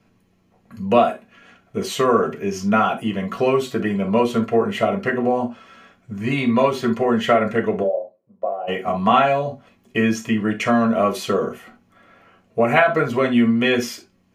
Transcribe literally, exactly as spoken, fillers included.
But the serve is not even close to being the most important shot in pickleball. The most important shot in pickleball by a mile is the return of serve. What happens when you miss